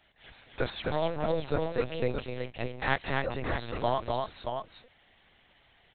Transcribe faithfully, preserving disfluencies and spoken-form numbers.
The strongholds of thinking and acting on thoughts